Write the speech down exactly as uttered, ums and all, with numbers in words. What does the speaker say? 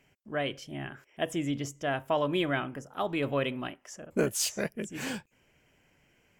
Right, yeah. That's easy. Just uh, follow me around because I'll be avoiding Mike. So that's, that's right. That's easy.